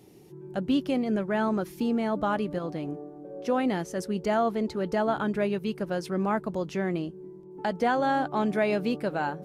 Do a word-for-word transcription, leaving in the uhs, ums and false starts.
A beacon in the realm of female bodybuilding. Join us as we delve into Adela Andrejevićova's remarkable journey. Adela Andrejevićova,